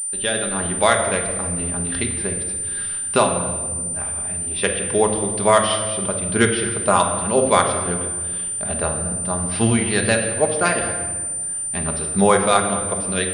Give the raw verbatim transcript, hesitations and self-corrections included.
Dat jij dan aan je bar trekt, aan die, aan die giek trekt. Dan, nou, en je zet je poortgroep dwars, zodat die druk zich vertaalt met een opwaartse druk. Ja, dan, dan voel je je letterlijk opstijgen. En dat is het mooie vaak nog, ik had van de week